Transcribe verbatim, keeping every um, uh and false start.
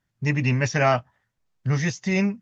Ne bileyim mesela lojistiğin